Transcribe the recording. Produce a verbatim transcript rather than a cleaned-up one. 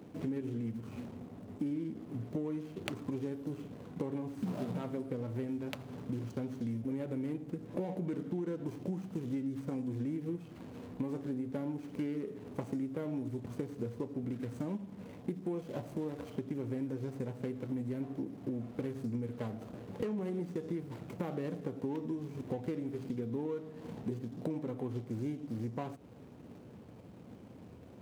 primeiros livros, e depois os projetos tornam-se rentáveis pela venda dos restantes livros. Nomeadamente, com a cobertura dos custos de edição dos livros, nós acreditamos que facilitamos o processo da sua publicação e depois a sua respectiva venda já será feita mediante o preço do mercado. É uma iniciativa que está aberta a todos, qualquer investigador, desde que cumpra com os requisitos e passe